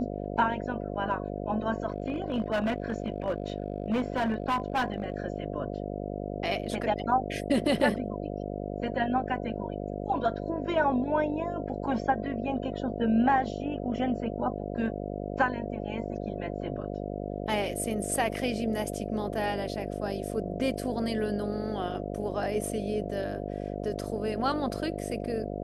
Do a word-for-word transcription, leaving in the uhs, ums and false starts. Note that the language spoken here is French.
Par exemple, voilà, on doit sortir, il doit mettre ses poches. Mais ça ne le tente pas de mettre ses poches. Eh, c'est un non catégorique. C'est un non catégorique. Du coup, on doit trouver un moyen pour que ça devienne quelque chose de magique ou je ne sais quoi pour que ça l'intéresse et qu'il mette ses bottes. Ouais, c'est une sacrée gymnastique mentale à chaque fois. Il faut détourner le nom euh, pour euh, essayer de, de trouver. Moi, mon truc, c'est que